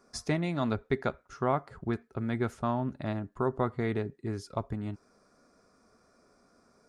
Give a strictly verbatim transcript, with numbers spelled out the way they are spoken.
Standing on the pickup truck with a megaphone and propagated his opinion.